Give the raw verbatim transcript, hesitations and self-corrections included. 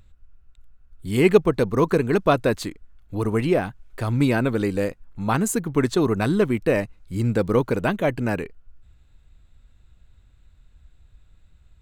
ஏகப்பட்ட புரோக்கருங்கள பாத்தாச்சு, ஒரு வழியா கம்மியான விலையில மனசுக்கு பிடிச்ச ஒரு நல்ல வீட்ட இந்த புரோக்கர் தான் காட்டுனாரு.